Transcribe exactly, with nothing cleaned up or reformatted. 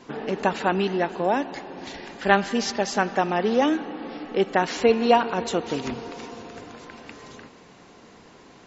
eta familiakoak, Francisca Santamaria eta Celia Atxotegi.